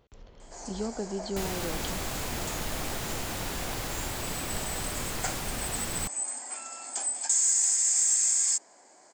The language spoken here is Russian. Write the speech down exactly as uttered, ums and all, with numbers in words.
йога видеоуроки